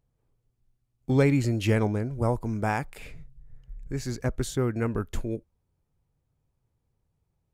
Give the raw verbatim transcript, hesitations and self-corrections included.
Ladies and gentlemen, welcome back. This is episode number tw-